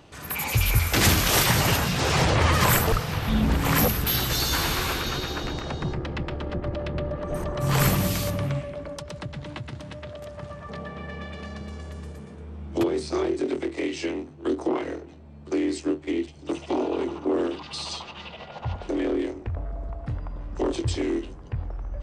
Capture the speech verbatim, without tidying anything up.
Voice identification required. Please repeat the following words. Chameleon. Fortitude.